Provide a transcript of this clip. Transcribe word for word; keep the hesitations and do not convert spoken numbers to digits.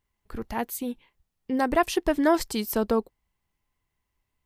rekrutacji, nabrawszy pewności co do